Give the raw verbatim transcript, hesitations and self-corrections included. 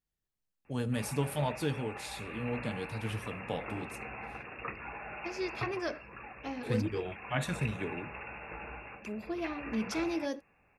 我每次都放到最后吃，因为我感觉它就是很饱肚子，但是它那个，哎，我就很油，而且很油。不会啊，你蘸那个